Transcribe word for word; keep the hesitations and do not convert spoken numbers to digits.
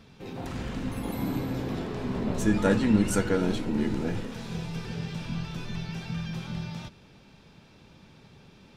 Você tá de muito sacanagem comigo, velho.